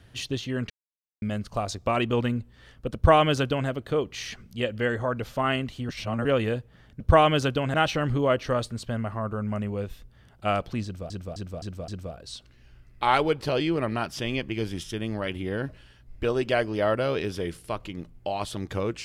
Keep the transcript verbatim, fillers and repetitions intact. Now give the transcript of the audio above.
this year in men's classic bodybuilding, but the problem is I don't have a coach yet. Very hard to find here in Australia. The problem is I don't have not sure who I trust and spend my hard-earned money with. Uh, please advise, advise, advise, advise, advise. I would tell you, and I'm not saying it because he's sitting right here, Billy Gagliardo is a fucking awesome coach.